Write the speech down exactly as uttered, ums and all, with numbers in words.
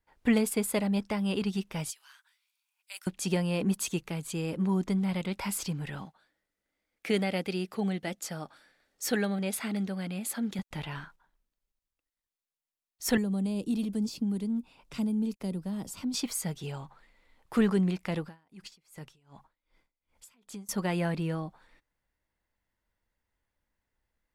블레셋 사람의 땅에 이르기까지와 애굽 지경에 미치기까지의 모든 나라를 다스림으로 그 나라들이 공을 바쳐 솔로몬의 사는 동안에 섬겼더라. 솔로몬의 일일분 식물은 가는 밀가루가 삼십 석이요 굵은 밀가루가 육십 석이요 살찐 소가 열이요